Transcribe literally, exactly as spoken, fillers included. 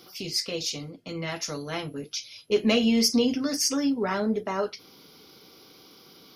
obfuscation in natural language, it may use needlessly roundabout